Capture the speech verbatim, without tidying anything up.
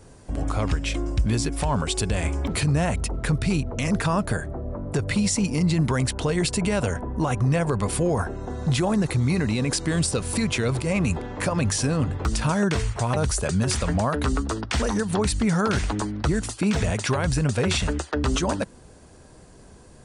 Coverage. Visit Farmers today. Connect, compete, and conquer. The P C Engine brings players together like never before. Join the community and experience the future of gaming. Coming soon. Tired of products that miss the mark? Let your voice be heard. Your feedback drives innovation. Join the